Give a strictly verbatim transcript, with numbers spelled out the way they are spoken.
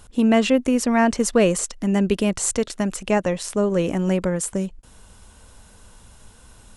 He measured these around his waist and then began to stitch them together slowly and laboriously.